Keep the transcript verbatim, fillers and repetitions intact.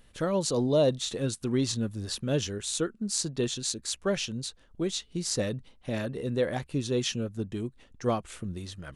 Charles alleged as the reason of this measure certain seditious expressions which, he said, had, in their accusation of the Duke, dropped from these members.